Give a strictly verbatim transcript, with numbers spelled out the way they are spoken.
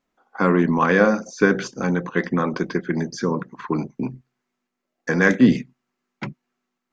Harry Meyer selbst eine prägnante Definition gefunden: Energie.